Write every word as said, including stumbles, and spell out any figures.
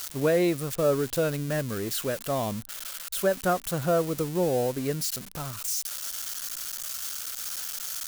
The wave of her returning memory swept on, swept up to her with a roar the instant past.